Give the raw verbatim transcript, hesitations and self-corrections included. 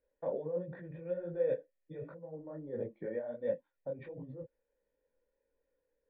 Ha, oranın kültürüne de yakın olman gerekiyor. Yani hani çok zıt